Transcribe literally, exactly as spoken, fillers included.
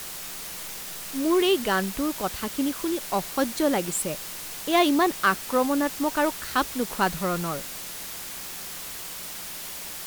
মোৰ এই গানটোৰ কথাখিনি শুনি অসহ্য লাগিছে। এয়া ইমান আক্ৰমণাত্মক আৰু খাপ নোখোৱা ধৰণৰ।